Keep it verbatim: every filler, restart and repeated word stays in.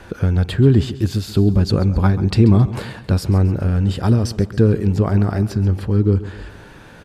Äh, natürlich ist es so bei so einem breiten Thema, dass man äh, nicht alle Aspekte in so einer einzelnen Folge